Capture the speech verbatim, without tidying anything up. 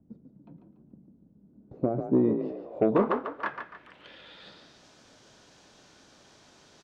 plastic holder.